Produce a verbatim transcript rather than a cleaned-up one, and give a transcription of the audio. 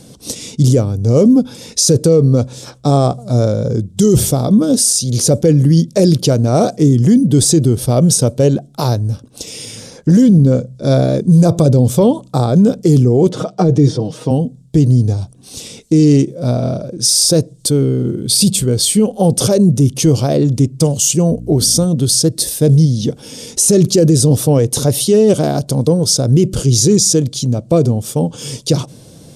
Il y a un homme, cet homme a euh, deux femmes, il s'appelle lui Elkana, et l'une de ces deux femmes s'appelle Anne. L'une euh, n'a pas d'enfants, Anne, et l'autre a des enfants, Pénina. Et euh, cette euh, situation entraîne des querelles, des tensions au sein de cette famille. Celle qui a des enfants est très fière et a tendance à mépriser celle qui n'a pas d'enfants, car